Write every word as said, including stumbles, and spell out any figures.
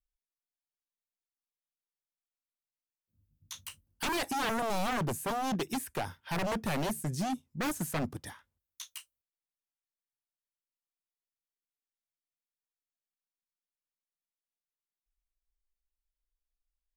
Ana iya wuni yau da sanyi da iska har mutane su ji ba su son fita.